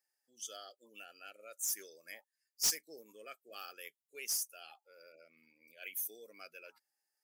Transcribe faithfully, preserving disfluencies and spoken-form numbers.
usa una narrazione secondo la quale questa ehm, riforma della